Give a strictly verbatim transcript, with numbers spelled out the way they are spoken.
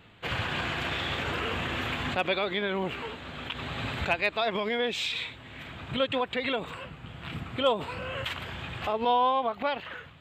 Sampai kok gini lur. Kakek tok ebonge wis. Kilo cuwet iki lho. Kilo. Allah Akbar.